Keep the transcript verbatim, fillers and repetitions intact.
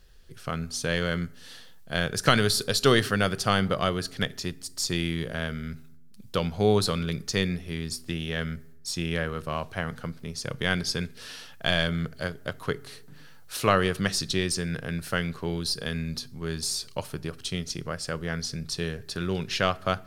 be fun. So um, uh, it's kind of a, a story for another time, but I was connected to um, Dom Hawes on LinkedIn, who's the um, C E O of our parent company, Selby Anderson. Um, a, a quick flurry of messages and, and phone calls, and was offered the opportunity by Selby Anderson to to launch Sharper.